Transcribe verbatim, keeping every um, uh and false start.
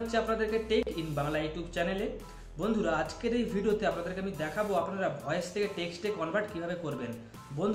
হচ্ছে আপনাদেরকে take in Bangla YouTube চ্যানেলে। বন্ধুরা, আজকের এই ভিডিওতে আপনাদেরকে আমি দেখাবো আপনারা ভয়েস থেকে টেক্সটে কনভার্ট কিভাবে করবেন। বন্ধু